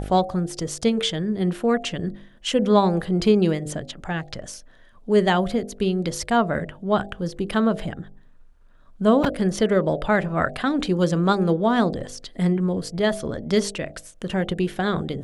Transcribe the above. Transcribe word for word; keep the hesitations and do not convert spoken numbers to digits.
Falkland's distinction and fortune should long continue in such a practice, without its being discovered what was become of him. Though a considerable part of our county was among the wildest and most desolate districts that are to be found in